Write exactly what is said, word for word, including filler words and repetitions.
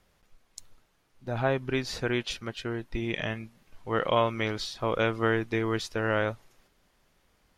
The hybrids reached maturity and were all males, however they were sterile.